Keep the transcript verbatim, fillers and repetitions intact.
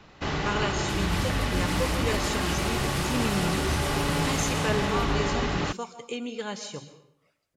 Par la suite, la population juive diminue, principalement en raison d'une forte émigration.